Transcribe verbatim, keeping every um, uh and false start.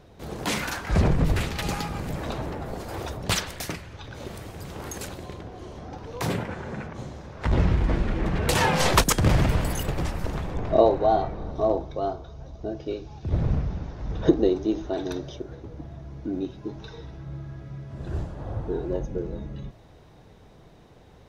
Oh wow, oh wow, okay. They did finally kill me. No, that's brilliant.